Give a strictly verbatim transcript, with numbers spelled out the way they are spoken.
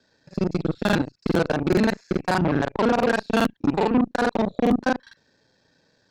instituciones, sino también necesitamos la colaboración y voluntad conjunta